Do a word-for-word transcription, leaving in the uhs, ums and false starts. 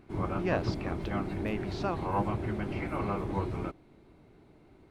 Yes, Captain, maybe so.